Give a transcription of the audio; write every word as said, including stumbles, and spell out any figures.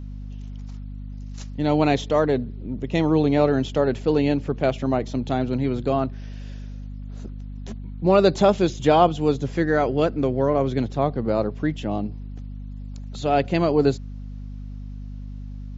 You know, when I started, became a ruling elder and started filling in for Pastor Mike sometimes when he was gone, one of the toughest jobs was to figure out what in the world I was going to talk about or preach on. So I came up with this